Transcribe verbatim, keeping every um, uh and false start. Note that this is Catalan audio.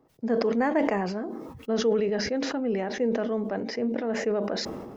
De tornada a casa, les obligacions familiars interrompen sempre la seva passió.